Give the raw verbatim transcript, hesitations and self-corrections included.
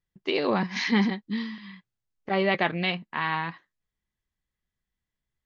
Antigua. Caída carné. Ah,